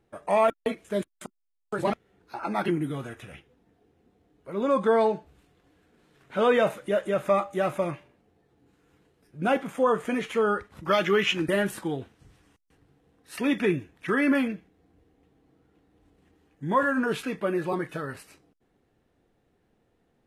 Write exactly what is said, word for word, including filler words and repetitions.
All right, thanks for, I'm not going to go there today. But a little girl, hello Yafa, Yafa, Yafa. Night before I finished her graduation in dance school, sleeping, dreaming, murdered in her sleep by an Islamic terrorist.